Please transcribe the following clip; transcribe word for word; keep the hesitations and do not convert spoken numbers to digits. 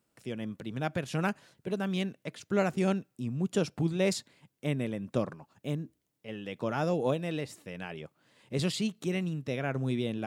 acción en primera persona, pero también exploración y muchos puzzles en el entorno, en el decorado o en el escenario. Eso sí, quieren integrar muy bien la